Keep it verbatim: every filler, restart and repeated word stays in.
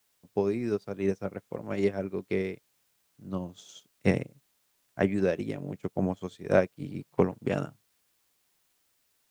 ha podido salir esa reforma y es algo que nos eh, ayudaría mucho como sociedad aquí colombiana.